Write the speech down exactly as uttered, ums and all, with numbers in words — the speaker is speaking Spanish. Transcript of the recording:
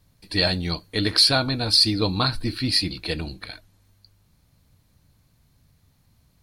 Este año el examen ha sido más difícil que nunca.